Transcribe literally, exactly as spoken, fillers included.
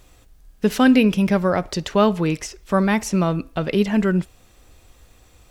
The funding can cover up to twelve weeks for a maximum of eight hundred